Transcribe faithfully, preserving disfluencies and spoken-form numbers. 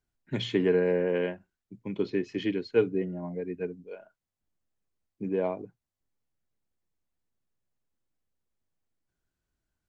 E scegliere appunto se Sicilia o Sardegna magari sarebbe l'ideale.